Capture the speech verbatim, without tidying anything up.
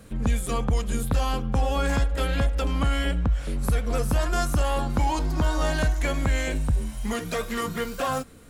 Не забудем с тобой, это лето мы. За глаза нас зовут малолетками. Мы так любим танцы.